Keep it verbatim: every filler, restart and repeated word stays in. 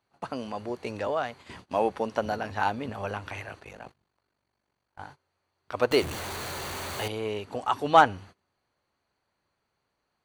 pang mabuting gawa, eh, mapupunta na lang sa amin na walang kahirap-hirap. Ha? Kapatid, eh, kung ako man,